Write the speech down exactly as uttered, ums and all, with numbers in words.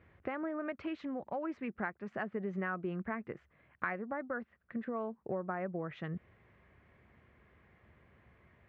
Family limitation will always be practiced as it is now being practiced, either by birth control or by abortion.